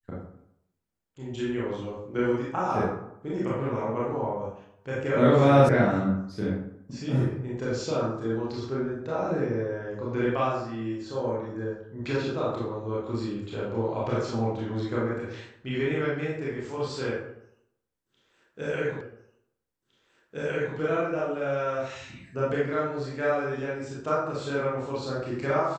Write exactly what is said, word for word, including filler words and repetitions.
Ingegnoso, devo di Sì. ah, quindi proprio una roba nuova, perché Una roba strana, sì. sì, interessante, molto sperimentale, con delle basi solide. Mi piace tanto quando è così, cioè, boh, apprezzo molto musicalmente. Mi veniva in mente che forse eh, recu- eh, recuperare dal, dal background musicale degli anni settanta c'erano forse anche i Kraftwerk,